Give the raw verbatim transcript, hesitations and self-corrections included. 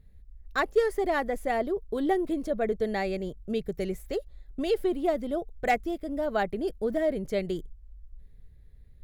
అత్యవసరాదశాలు ఉల్లంఘించబడుతున్నాయని మీకు తెలిస్తే, మీ ఫిర్యాదులో ప్రత్యేకంగా వాటిని ఉదహరించండి.